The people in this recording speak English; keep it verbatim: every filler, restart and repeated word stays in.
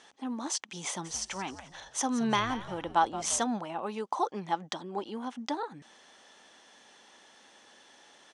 There must be some strength, some manhood about you somewhere, or you couldn't have done what you have done.